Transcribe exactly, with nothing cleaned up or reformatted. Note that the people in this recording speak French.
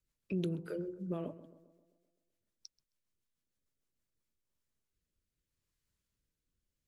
Donc, euh, voilà.